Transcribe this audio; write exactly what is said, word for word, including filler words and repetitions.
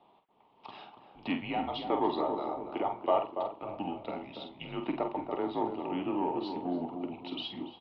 Té diana està rosada, gran part en voluntaris, i no té cap empresa al darrere de la seva organització.